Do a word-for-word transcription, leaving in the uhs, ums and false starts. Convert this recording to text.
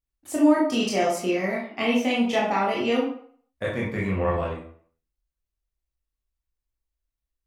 Some more details here. Anything jump out at you? I think thinking more like